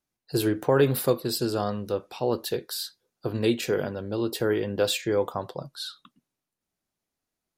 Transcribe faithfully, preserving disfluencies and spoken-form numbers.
His reporting focuses on the politics of nature and the military-industrial complex.